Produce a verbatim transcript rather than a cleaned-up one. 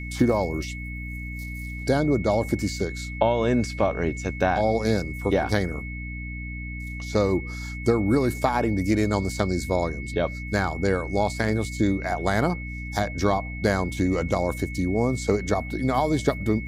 two dollars, down to one dollar fifty-six. All in spot rates at that. All in per yeah. container. So they're really fighting to get in on the, some of these volumes. Yep. Now, they're Los Angeles to Atlanta had dropped down to one dollar fifty-one. So it dropped, you know, all these dropped to